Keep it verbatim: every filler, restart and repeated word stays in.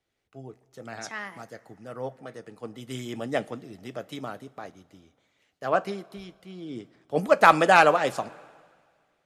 พูดใช่ไหมฮะมาจากขุมนรกไม่ได้เป็นคนดีๆเหมือนอย่างคนอื่นที่ที่มาที่ไปดีๆแต่ว่าที่ที่ที่ผมก็จำไม่ได้แล้วว่าไอ้สอง